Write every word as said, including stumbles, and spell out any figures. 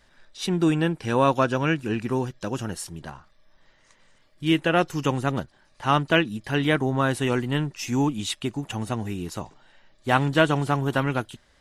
심도 있는 대화 과정을 열기로 했다고 전했습니다. 이에 따라 두 정상은 다음 달 이탈리아 로마에서 열리는 주요 이십 개국 정상회의에서 양자 정상회담을 갖기